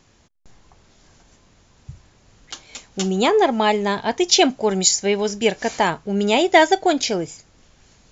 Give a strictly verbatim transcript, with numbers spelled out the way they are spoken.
У меня нормально, а ты чем кормишь своего сберкота? У меня еда закончилась.